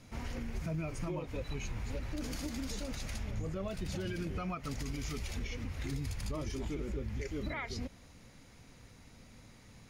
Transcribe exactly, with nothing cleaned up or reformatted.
Она с томатом точно. Вот давайте с вяленым томатом кругляшочек еще. Да, это, это, это, это,